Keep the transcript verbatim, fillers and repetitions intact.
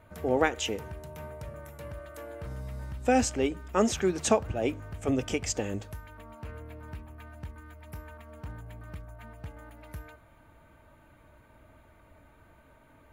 or ratchet. Firstly, unscrew the top plate from the kickstand.